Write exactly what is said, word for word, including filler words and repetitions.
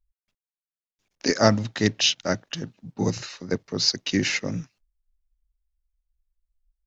The Advocate acted both for the prosecution.